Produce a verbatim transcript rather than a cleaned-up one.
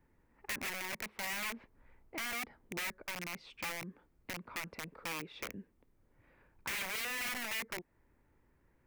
at my nine to five and work on my stream and content creation. I really want to work